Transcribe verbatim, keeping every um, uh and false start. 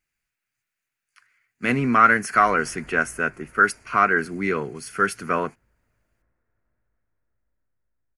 Many modern scholars suggest that the first potter's wheel was first developed